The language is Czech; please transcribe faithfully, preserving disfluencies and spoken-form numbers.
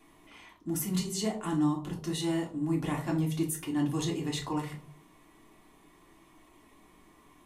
Musím říct, že ano, protože můj brácha mě vždycky na dvoře i ve škole